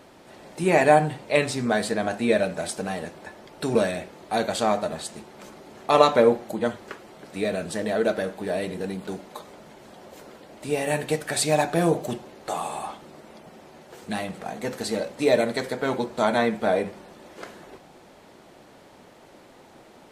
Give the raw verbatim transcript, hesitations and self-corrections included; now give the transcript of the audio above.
Tiedän, ensimmäisenä mä tiedän tästä näin, että tulee aika saatanasti. Alapeukkuja, tiedän sen, ja yläpeukkuja ei niitä niin tukka. Tiedän, ketkä siellä peukuttaa. Näin päin. Ketkä siellä, tiedän, ketkä peukuttaa näin päin.